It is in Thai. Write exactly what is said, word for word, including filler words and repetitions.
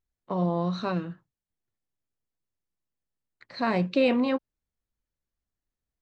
อ๋อค่ะขายเกมเนี่ย